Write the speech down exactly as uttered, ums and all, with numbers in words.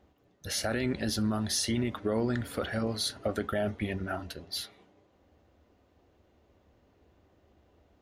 The setting is among scenic rolling foothills of the Grampian Mountains.